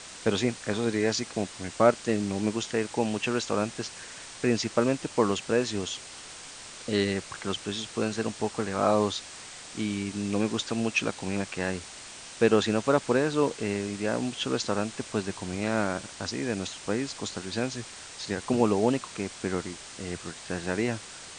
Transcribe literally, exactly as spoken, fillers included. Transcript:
Pero sí, eso sería así como por mi parte. No me gusta ir con muchos restaurantes, principalmente por los precios, eh, porque los precios pueden ser un poco elevados y no me gusta mucho la comida que hay. Pero si no fuera por eso, eh, iría a muchos restaurantes pues de comida así de nuestro país, costarricense. Sería como lo único que priori- eh, priorizaría.